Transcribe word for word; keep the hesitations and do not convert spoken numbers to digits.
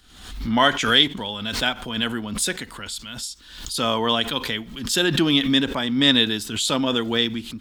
March or April, and at that point everyone's sick of Christmas. So we're like, okay, instead of doing it minute by minute, is there some other way we can